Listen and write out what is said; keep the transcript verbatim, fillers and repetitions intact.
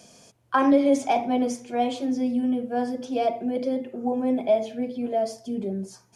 Under his administration the university admitted women as regular students.